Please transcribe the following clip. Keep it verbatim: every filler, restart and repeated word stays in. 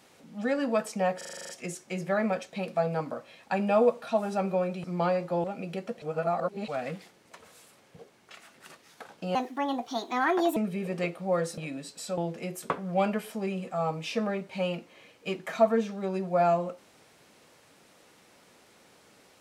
really what's next is, is very much paint by number. I know what colors I'm going to use. My goal, let me get the paint with it out away. And bring in the paint. Now I'm using Viva Decor's use. So it's wonderfully um, shimmery paint. It covers really well.